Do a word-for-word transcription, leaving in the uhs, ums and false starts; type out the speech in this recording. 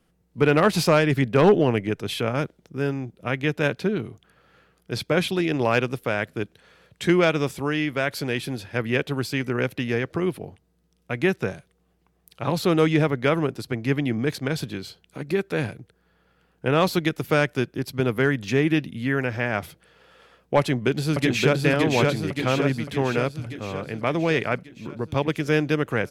But in our society, if you don't want to get the shot, then I get that too, especially in light of the fact that two out of the three vaccinations have yet to receive their F D A approval. I get that. I also know you have a government that's been giving you mixed messages. I get that. And I also get the fact that it's been a very jaded year and a half watching businesses watching get businesses shut down, get watching the economy be torn up. Uh, and by the way, I, Republicans and Democrats,